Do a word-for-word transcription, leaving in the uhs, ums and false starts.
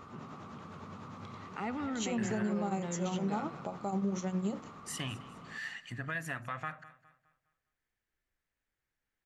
Чем занимается жена, пока mужа нет? Sim. Então, por exemplo, a vaca